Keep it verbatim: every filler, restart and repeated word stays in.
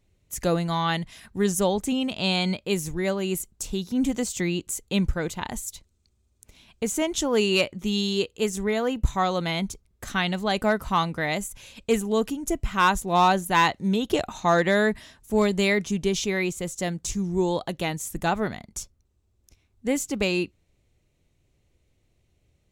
going on, resulting in Israelis taking to the streets in protest. Essentially, the Israeli parliament, kind of like our Congress, is looking to pass laws that make it harder for their judiciary system to rule against the government. This debate